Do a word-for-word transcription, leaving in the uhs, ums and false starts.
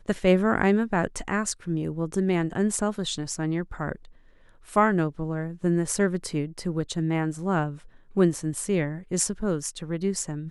The favor I am about to ask from you will demand unselfishness on your part, far nobler than the servitude to which a man's love, when sincere, is supposed to reduce him.